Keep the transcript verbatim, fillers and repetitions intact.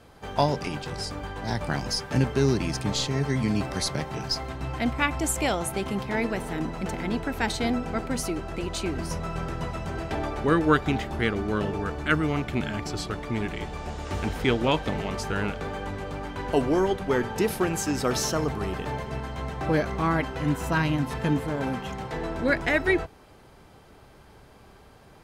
All ages, backgrounds, and abilities can share their unique perspectives and practice skills they can carry with them into any profession or pursuit they choose. We're working to create a world where everyone can access our community and feel welcome once they're in it. A world where differences are celebrated. Where art and science converge. Where every